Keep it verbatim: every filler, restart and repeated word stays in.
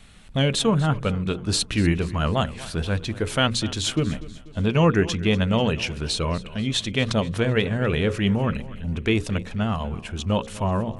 Now it so happened at this period of my life that I took a fancy to swimming, and in order to gain a knowledge of the sort, I used to get up very early every morning and bathe in a canal which was not far off.